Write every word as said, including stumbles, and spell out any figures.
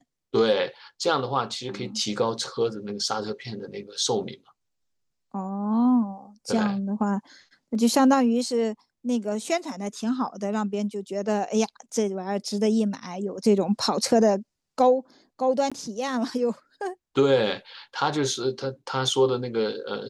对，这样的话其实可以提高车子那个刹车片的那个寿命嘛。哦，这样的话，那就相当于是那个宣传的挺好的，让别人就觉得，哎呀，这玩意儿值得一买，有这种跑车的高高端体验了又。对，他就是他他说的那个呃